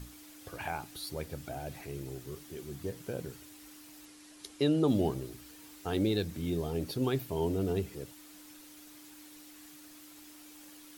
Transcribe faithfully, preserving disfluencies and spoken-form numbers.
Perhaps, like a bad hangover, it would get better. In the morning, I made a beeline to my phone and I hit